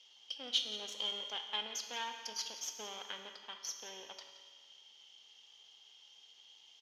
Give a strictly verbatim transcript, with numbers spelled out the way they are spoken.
Education was in the Ennisborough District School and the Craftsbury Academy.